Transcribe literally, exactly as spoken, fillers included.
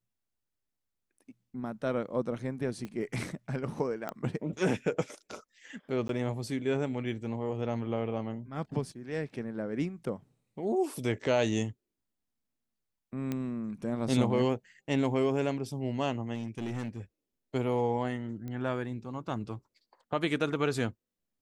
matar a otra gente, así que al ojo del hambre. Pero tenía más posibilidades de morirte en los Juegos del Hambre, la verdad, man. Más posibilidades que en el laberinto. Uf, de calle. Mm, tenés razón. En los ¿eh? juegos, en los Juegos del Hambre son humanos, man, inteligentes. Pero en, en el laberinto no tanto. Papi, ¿qué tal te pareció?